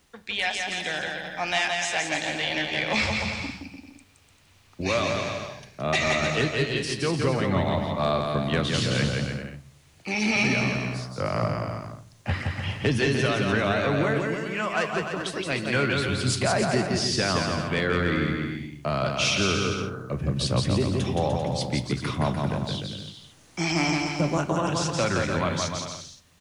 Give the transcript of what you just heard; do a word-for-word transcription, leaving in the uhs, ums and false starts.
B S leader on that segment of the interview. Well, uh, it, it, it's still going on uh, from yesterday. Mm-hmm. To be honest, uh, it's, it's unreal. Where, where, you know, I, the first thing I noticed was this guy didn't sound very uh, sure of himself. He didn't talk and speak with confidence. Mm-hmm. A lot, a lot of stuttering.